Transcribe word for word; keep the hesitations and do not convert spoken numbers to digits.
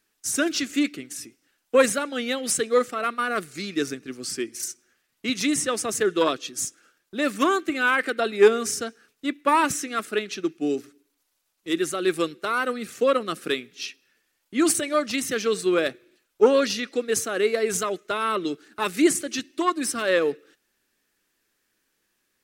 santifiquem-se, pois amanhã o Senhor fará maravilhas entre vocês. E disse aos sacerdotes, levantem a arca da aliança e passem à frente do povo. Eles a levantaram e foram na frente. E o Senhor disse a Josué, hoje começarei a exaltá-lo à vista de todo Israel,